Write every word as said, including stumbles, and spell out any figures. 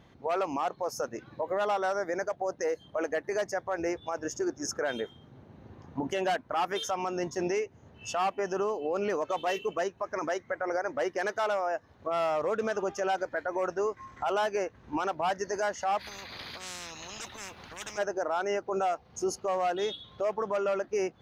వాళ్ళ మార్పు వస్తుంది. ఒకవేళ లేదా వినకపోతే వాళ్ళు గట్టిగా చెప్పండి, మా దృష్టికి తీసుకురండి. ముఖ్యంగా ట్రాఫిక్ సంబంధించింది. షాప్ ఎదురు ఓన్లీ ఒక బైక్ బైక్ పక్కన బైక్ పెట్టాలి, కానీ బైక్ వెనకాల రోడ్డు మీదకి వచ్చేలాగా పెట్టకూడదు. అలాగే మన బాధ్యతగా షాప్ ముందుకు రోడ్డు మీదకి రానియకుండా చూసుకోవాలి. తోపుడు బళ్ళోళ్ళకి